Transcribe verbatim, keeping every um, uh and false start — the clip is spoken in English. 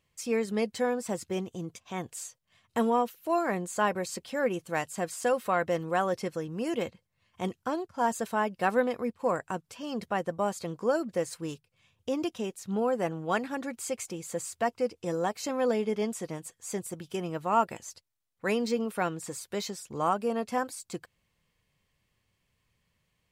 This year's midterms has been intense. And while foreign cybersecurity threats have so far been relatively muted, an unclassified government report obtained by the Boston Globe this week indicates more than one hundred sixty suspected election-related incidents since the beginning of August, ranging from suspicious login attempts to